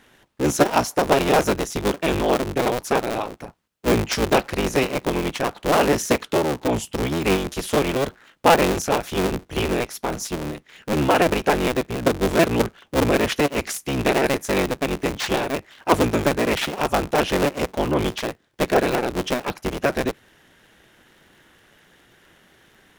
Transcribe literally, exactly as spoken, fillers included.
Însă asta variază desigur enorm de la o țară la alta. În ciuda crizei economice actuale, sectorul construirii închisorilor pare însă a fi în plină expansiune. În Marea Britanie, de pildă, guvernul urmărește extinderea rețelei de penitenciare, având în vedere și avantajele economice pe care le-ar aduce activitatea de